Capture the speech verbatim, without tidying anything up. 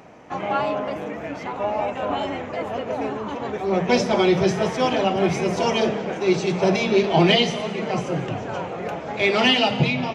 Allora, questa manifestazione è la manifestazione dei cittadini onesti di Castelfranco e non è la prima.